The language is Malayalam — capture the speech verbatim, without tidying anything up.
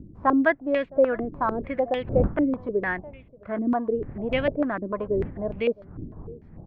സമ്പദ് വ്യവസ്ഥയുടെ സാധ്യതകൾ കെട്ടഴിച്ചുവിടാൻ ധനമന്ത്രി നിരവധി നടപടികൾ നിർദ്ദേശിച്ചു.